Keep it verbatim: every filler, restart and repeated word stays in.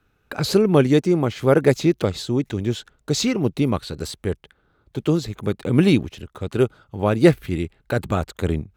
اصل مٲلیٲتی مشورٕ گژھِ تۄہہ سۭتۍ تہنٛدِس کثیر مدتی مقصدس پٮ۪ٹھ تہٕ تہنٛز حکمت عملی وُچھنہٕ خٲطرٕ واریاہ پھر کتھ باتھ کرٕنۍ۔